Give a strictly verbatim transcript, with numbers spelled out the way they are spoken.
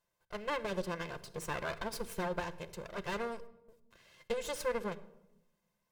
And then by the time I got to Decider, I also fell back into it. Like, I don't, it was just sort of like,